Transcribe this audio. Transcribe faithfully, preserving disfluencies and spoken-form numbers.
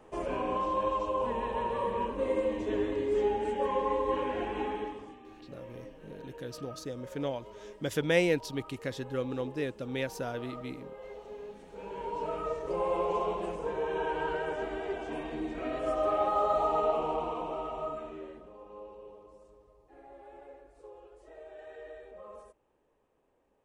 När vi lyckades nå semifinal. Men för mig är inte så mycket kanske drömmen om det, utan mer så här vi... vi